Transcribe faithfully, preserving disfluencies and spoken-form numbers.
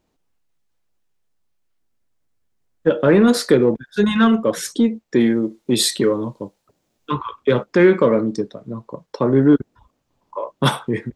いや、ありますけど、別になんか好きっていう意識はなかった。なんかやってるから見てた。なんかパルルーとか、ああいう